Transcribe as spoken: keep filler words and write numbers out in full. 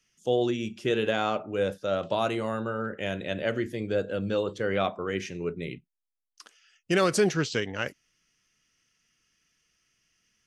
fully kitted out with uh, body armor and, and everything that a military operation would need. You know, it's interesting. I,